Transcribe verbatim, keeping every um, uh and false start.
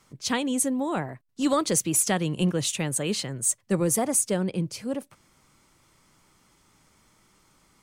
Chinese and more. You won't just be studying English translations. The Rosetta Stone intuitive